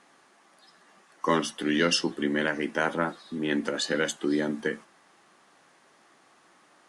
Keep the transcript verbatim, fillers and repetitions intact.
Construyó su primera guitarra mientras era estudiante.